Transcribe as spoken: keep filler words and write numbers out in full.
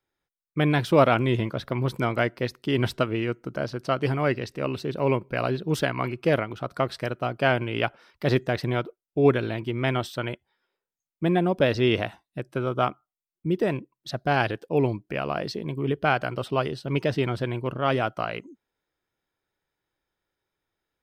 Mennäänkö suoraan niihin, koska musta ne on kaikkein kiinnostavia juttu tässä, että sä oot ihan oikeasti ollut siis olympialaisissa useammankin kerran, kun sä oot kaksi kertaa käynyt ja käsittääkseni oot uudelleenkin menossa, niin mennään nopea siihen, että tota, miten sä pääset olympialaisiin niin kuin ylipäätään tuossa lajissa, mikä siinä on se niin kuin raja tai...